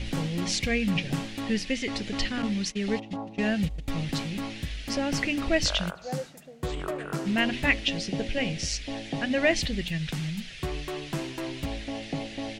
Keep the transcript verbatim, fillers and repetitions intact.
Paul, a stranger, whose visit to the town was the original germ of the party, was asking questions relative to the manufactures of the place, and the rest of the gentlemen